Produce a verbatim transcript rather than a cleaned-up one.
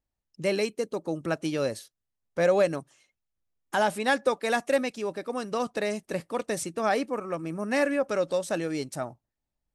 de ley te tocó un platillo de eso. Pero bueno, a la final toqué las tres, me equivoqué como en dos, tres, tres cortecitos ahí por los mismos nervios, pero todo salió bien, chavo.